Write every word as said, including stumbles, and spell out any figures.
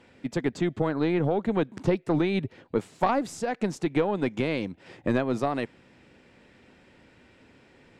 He took a two-point lead. Holcomb would take the lead with five seconds to go in the game, and that was on a